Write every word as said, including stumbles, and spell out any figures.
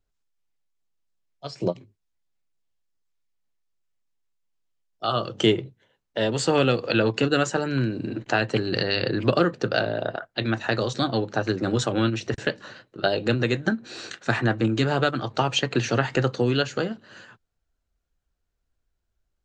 اصلا. اه اوكي. آه بص، هو لو لو الكبده مثلا بتاعت ال- آه، البقر بتبقى اجمد حاجه اصلا، او بتاعت الجاموس عموما مش هتفرق، بتبقى جامده جدا. فاحنا بنجيبها بقى، بنقطعها بشكل شرايح كده طويله شويه.